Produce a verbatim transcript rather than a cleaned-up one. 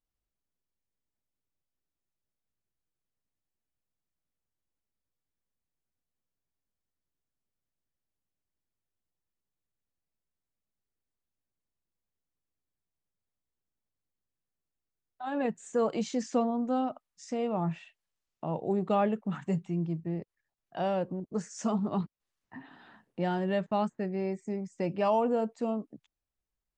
Evet, so, işi sonunda şey var. a, Uygarlık var dediğin gibi. Evet, mutlu son. Yani refah seviyesi yüksek. Ya orada atıyorum